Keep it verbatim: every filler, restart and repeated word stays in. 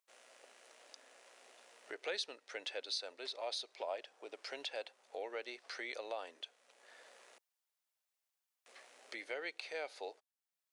Replacement printhead assemblies are supplied with a printhead already pre-aligned. Be very careful